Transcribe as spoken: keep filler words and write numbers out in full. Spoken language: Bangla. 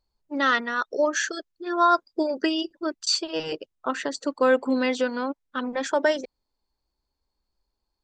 না না, ওষুধ নেওয়া খুবই হচ্ছে অস্বাস্থ্যকর ঘুমের জন্য। আমরা সবাই